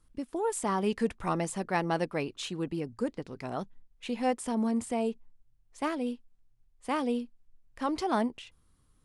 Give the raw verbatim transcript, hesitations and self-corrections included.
Before Sally could promise her grandmother Great she would be a good little girl, she heard someone say, "Sally, Sally, come to lunch."